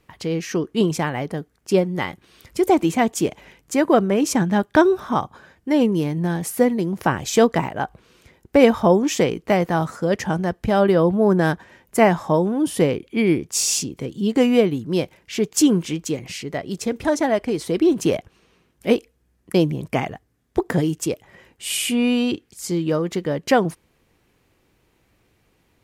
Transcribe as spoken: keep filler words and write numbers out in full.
把这些树运下来的艰难，就在底下捡。结果没想到刚好那年呢，森林法修改了，被洪水带到河床的漂流木呢，在洪水日起的一个月里面是禁止捡拾的。以前飘下来可以随便捡，诶，那年改了，不可以捡，需是由这个政府